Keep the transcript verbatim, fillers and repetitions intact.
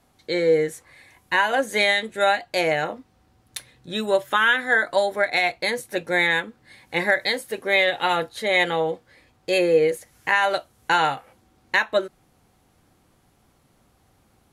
is Alexandra L. You will find her over at Instagram, and her Instagram uh, channel is Al uh, Apple.